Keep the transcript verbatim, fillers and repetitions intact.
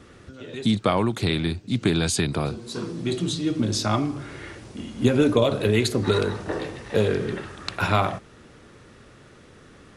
i et baglokale i Bella Centret. Så hvis du siger med det samme, jeg ved godt, at Ekstra Bladet øh, har